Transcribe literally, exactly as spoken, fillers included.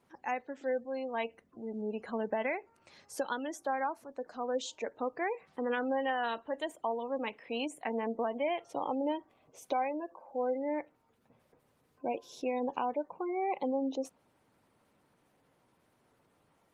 I preferably like the moody color better. So I'm going to start off with the color Strip Poker, and then I'm going to put this all over my crease and then blend it. So I'm going to start in the corner right here in the outer corner, and then just